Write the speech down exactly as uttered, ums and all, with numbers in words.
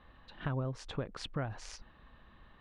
how else to express.